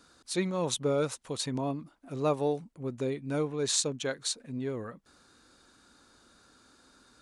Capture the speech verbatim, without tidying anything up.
Seymour's birth put him on a level with the noblest subjects in Europe.